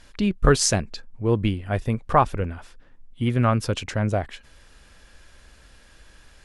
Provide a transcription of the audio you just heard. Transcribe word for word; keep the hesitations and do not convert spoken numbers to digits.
fifty percent will be, I think, profit enough, even on such a transaction.